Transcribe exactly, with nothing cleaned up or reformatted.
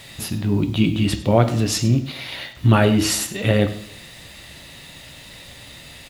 do, de, de esportes, assim, mas é,